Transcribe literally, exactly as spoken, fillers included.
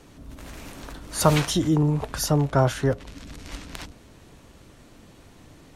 Samthih in ka sam kaa hriah.